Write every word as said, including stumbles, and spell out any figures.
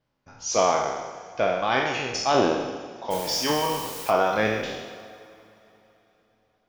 sagen. Dann meine ich uns alle, Kommission, Parlament.